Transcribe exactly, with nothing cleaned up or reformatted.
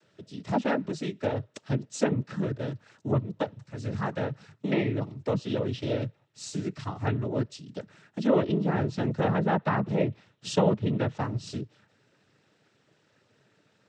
它虽然不是一个很正课的文本，可是它的内容都是有一些思考和逻辑的。而且我印象很深刻，它是要搭配收听的方式。